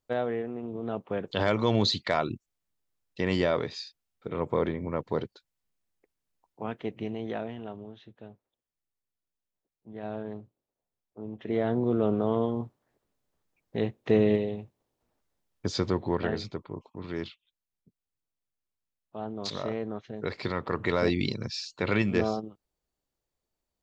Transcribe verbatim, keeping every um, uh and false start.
puede abrir ninguna Es puerta. algo musical. Tiene llaves, pero no puede abrir ninguna puerta. Guau, que tiene llaves en la música. Llave. Un triángulo, no. Este. ¿Qué se te ocurre? ¿Qué se Ay, te puede ocurrir? ah, no Ah, sé, no sé. es que no creo que la adivines. ¿Te No, rindes? no.